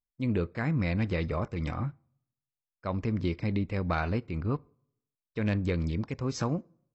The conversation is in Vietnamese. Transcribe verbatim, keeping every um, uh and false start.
nhưng được cái mẹ nó dạy dỗ từ nhỏ, cộng thêm việc hay đi theo bà lấy tiền góp, cho nên dần nhiễm cái thói xấu